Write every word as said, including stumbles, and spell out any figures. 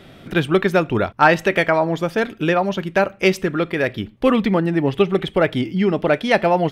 tres bloques de altura. A este que acabamos de hacer le vamos a quitar este bloque de aquí. Por último añadimos dos bloques por aquí y uno por aquí y acabamos